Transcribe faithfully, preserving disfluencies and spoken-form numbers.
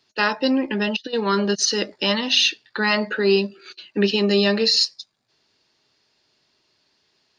Verstappen eventually won the Spanish Grand Prix and became the youngest